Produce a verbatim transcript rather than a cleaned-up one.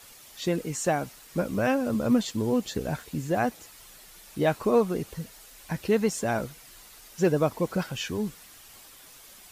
של עשיו. מה, מה המשמעות של אחיזת יעקב את עקב עשיו? זה דבר כל כך חשוב.